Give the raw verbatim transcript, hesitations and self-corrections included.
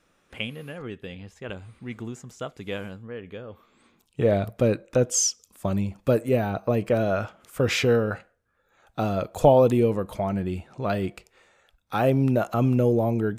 paint and everything. Just gotta re-glue some stuff together and ready to go. Yeah, but that's funny. But yeah, like uh, for sure, uh, quality over quantity. Like I'm no, I'm no longer